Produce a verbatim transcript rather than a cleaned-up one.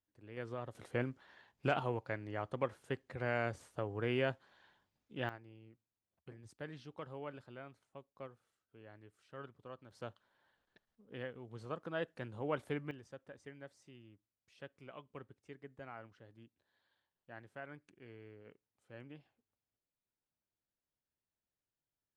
اللي هي ظاهرة في الفيلم. لا، هو كان يعتبر فكرة ثورية يعني. بالنسبة لي الجوكر هو اللي خلانا نفكر في يعني في شر البطولات نفسها. وذا دارك نايت كان هو الفيلم اللي ساب تأثير نفسي بشكل أكبر بكتير جدا على المشاهدين. يعني فعلا ك- إيه، فاهمني.